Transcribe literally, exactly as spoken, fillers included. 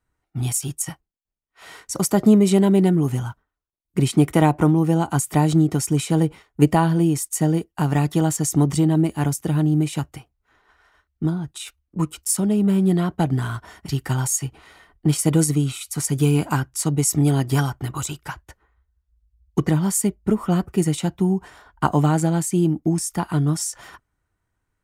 Měsíce. S ostatními ženami nemluvila. Když některá promluvila a strážní to slyšeli, vytáhli ji z cely a vrátila se s modřinami a roztrhanými šaty. Mlč, buď co nejméně nápadná, říkala si, než se dozvíš, co se děje a co bys měla dělat nebo říkat. Utrhla si pruh látky ze šatů a ovázala si jim ústa a nos